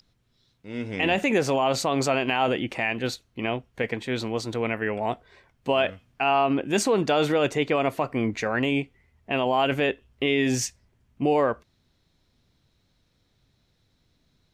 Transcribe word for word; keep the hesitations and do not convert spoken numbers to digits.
Mm-hmm. And I think there's a lot of songs on it now that you can just, you know, pick and choose and listen to whenever you want. But yeah. um, this one does really take you on a fucking journey, and a lot of it is more